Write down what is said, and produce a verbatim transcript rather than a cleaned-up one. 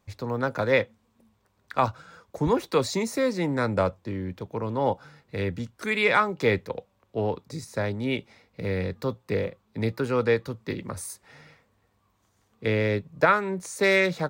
人の中で、あ、この人新成人なんだっていうところの、えー、びっくりアンケートを実際に、えー、取ってネット上で取っています。えー、男性ひゃ